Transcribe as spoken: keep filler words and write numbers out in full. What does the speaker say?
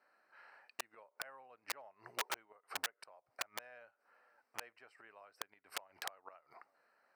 You've got Errol and John, who work for Bricktop, and they're, they've just realised they need to find Tyrone.